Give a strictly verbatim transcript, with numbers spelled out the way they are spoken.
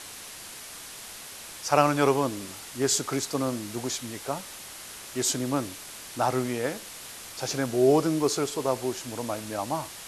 사랑하는 여러분, 예수 그리스도는 누구십니까? 예수님은 나를 위해 자신의 모든 것을 쏟아부으심으로 말미암아